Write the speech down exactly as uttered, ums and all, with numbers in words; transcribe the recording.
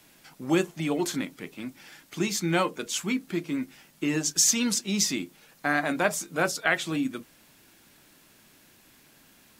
With the alternate picking, please note that sweep picking is seems easy, and that's that's actually the